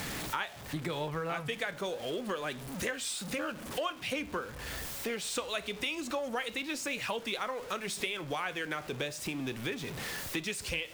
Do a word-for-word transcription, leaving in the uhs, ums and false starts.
I you go over though? I think I'd go over. Like they're they're on paper, they're so like if things go right, if they just stay healthy, I don't understand why they're not the best team in the division. They just can't